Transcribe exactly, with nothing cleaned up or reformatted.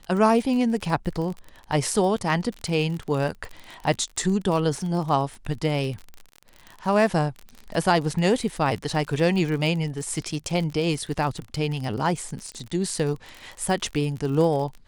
Arriving in the capital, I sought and obtained work at two dollars and a half per day. However, as I was notified that I could only remain in the city ten days without obtaining a license to do so, such being the law,